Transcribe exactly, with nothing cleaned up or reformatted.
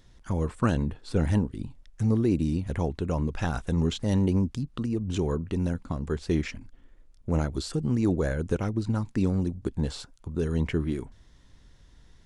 Our friend, Sir Henry, and the lady had halted on the path and were standing deeply absorbed in their conversation, when I was suddenly aware that I was not the only witness of their interview.